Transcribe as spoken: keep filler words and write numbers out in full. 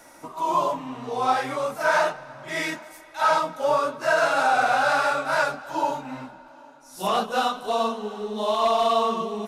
ويثبت أقدامكم. صدق الله.